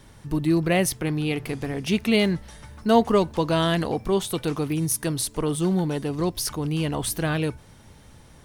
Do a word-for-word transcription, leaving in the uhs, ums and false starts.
Budil brez premijerke Berejiklian, nov krog pogajanj o prostotrgovinskem sporazumu med Evropsko unijo in Avstralijo